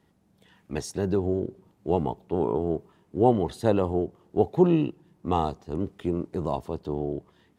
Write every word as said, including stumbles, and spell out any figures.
مسنده ومقطوعه ومرسله وكل ما تمكن إضافته